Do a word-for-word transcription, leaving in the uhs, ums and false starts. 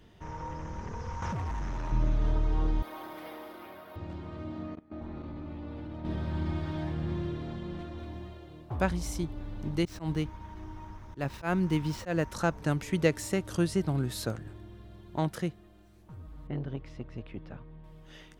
Par ici, descendez. La femme dévissa la trappe d'un puits d'accès creusé dans le sol. Entrez. Hendrik s'exécuta.